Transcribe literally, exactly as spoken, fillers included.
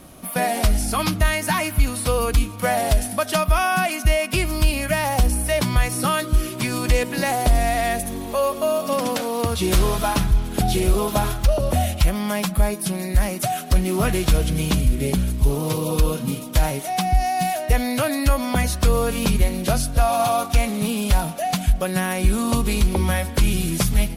Sometimes I feel so depressed, but your voice, they give me rest. Say, my son, you they blessed. Oh, oh, oh, oh, Jehovah, Jehovah. Am I cry tonight? When you want to judge me, they hold me tight. Them don't know my story, then just talk anyhow. But now you be my peace, make